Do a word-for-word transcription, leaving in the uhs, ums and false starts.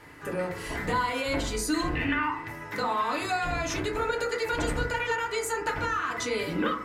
Dai, esci su. No. Dai, esci, ti prometto che ti faccio ascoltare la radio in santa pace. No.